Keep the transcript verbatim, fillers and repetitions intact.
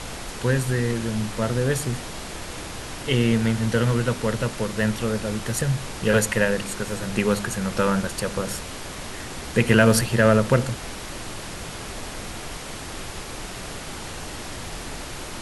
Después de, de un par de veces, eh, me intentaron abrir la puerta por dentro de la habitación. Ya ves que era de las casas antiguas que se notaban las chapas de qué lado se giraba la puerta.